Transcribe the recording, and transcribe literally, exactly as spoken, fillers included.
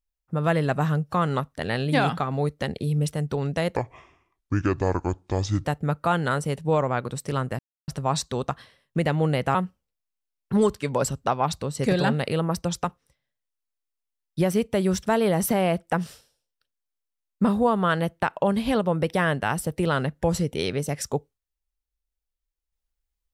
mä välillä vähän kannattelen liikaa Joo. muiden ihmisten tunteita. Mikä tarkoittaa sitä, että mä kannan siitä vuorovaikutustilanteesta vastuuta, mitä mun ei taa. Muutkin vois ottaa vastuun siitä Kyllä. tunneilmastosta. Ja sitten just välillä se, että mä huomaan, että on helpompi kääntää se tilanne positiiviseksi, kun